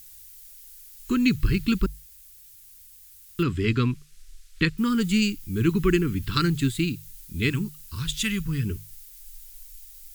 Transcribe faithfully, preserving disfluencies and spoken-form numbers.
కొన్ని బైక్ల వేగం, టెక్నాలజీ మెరుగుపడిన విధానం చూసి నేను ఆశ్చర్యపోయాను.